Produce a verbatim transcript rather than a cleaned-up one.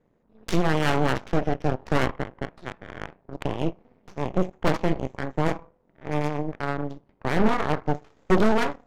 Yeah, yeah, yeah, true, true, true, correct, correct, correct. Uh, okay, so this question is answered. And um, grammar of the civil life